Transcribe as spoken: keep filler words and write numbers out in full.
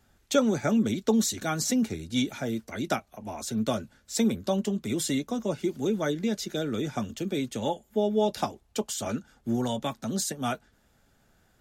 將會喺美東時間星期二係抵達華盛頓。聲明當中表示，該個協會為呢一次嘅旅行準備咗窩窩頭、竹筍、胡蘿蔔等食物。